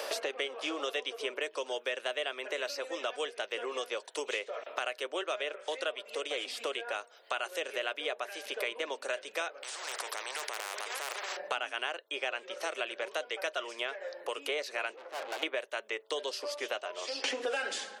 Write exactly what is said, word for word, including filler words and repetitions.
Este veintiuno de diciembre como verdaderamente la segunda vuelta del uno de octubre, para que vuelva a haber otra victoria histórica, para hacer de la vía pacífica y democrática el único camino para avanzar, para ganar y garantizar la libertad de Cataluña, porque es garantizar la libertad de todos sus ciudadanos.